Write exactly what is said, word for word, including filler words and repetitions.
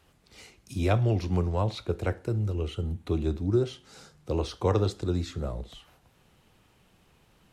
Hi ha molts manuals que tracten de les entolladures de les cordes tradicionals.